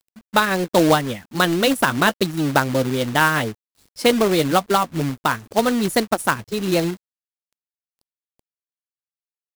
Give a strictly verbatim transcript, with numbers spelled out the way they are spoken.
บางตัวเนี่ยมันไม่สามารถไปยิงบางบริเวณได้เช่นบริเวณรอบๆมุมปากเพราะมันมีเส้นประสาทที่เลี้ยง